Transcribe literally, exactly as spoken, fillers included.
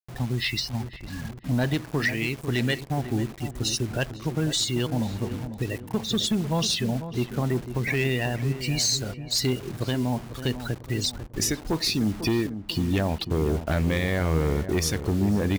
enrichissant. On a des projets, il faut les mettre en route, il faut se battre pour réussir. On fait la course aux subventions et quand les projets aboutissent, c'est vraiment très très plaisant. Et cette proximité qu'il y a entre un maire et sa commune, elle est